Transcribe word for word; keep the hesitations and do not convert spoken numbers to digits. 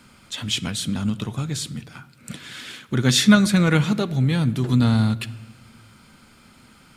잠시 말씀 나누도록 하겠습니다. 우리가 신앙생활을 하다 보면 누구나